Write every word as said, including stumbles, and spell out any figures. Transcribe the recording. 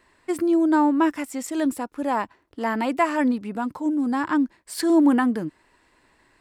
कलेजनि उनाव माखासे सोलोंसाफोरा लानाय दाहारनि बिबांखौ नुना आं सोमोनांदों।